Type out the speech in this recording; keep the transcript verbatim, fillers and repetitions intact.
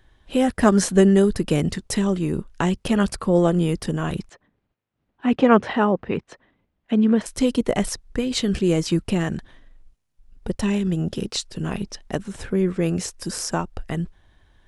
Here comes the note again to tell you I cannot call on you tonight. I cannot help it, and you must take it as patiently as you can. But I am engaged tonight at the Three Rings to sup, and